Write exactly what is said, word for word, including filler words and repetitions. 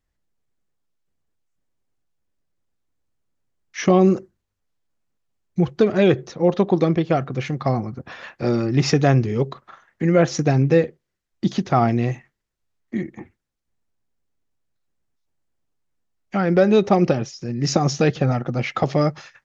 Şu an muhtemelen evet, ortaokuldan pek arkadaşım kalmadı. Ee, liseden de yok. Üniversiteden de iki tane. Ü- Yani bende de tam tersi. Lisanstayken arkadaş kafa